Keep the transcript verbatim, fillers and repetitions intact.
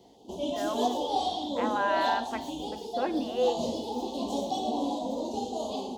Então, ela participa de torneios.